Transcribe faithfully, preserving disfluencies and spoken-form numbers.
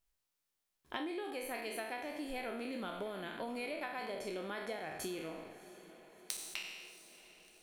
Amilo Gesa Gesa kata kihero Milly Mabona ong'ere kaka jatelo ma jaratiro.